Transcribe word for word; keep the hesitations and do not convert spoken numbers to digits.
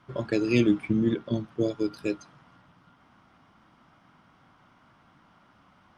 Encadrer le cumul emploi-retraite.